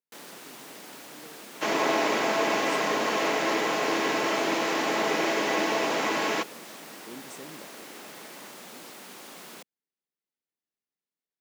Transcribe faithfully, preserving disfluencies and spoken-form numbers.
in December.